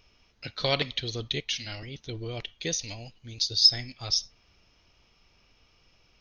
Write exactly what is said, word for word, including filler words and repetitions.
According to the dictionary, the word "gizmo" means the same as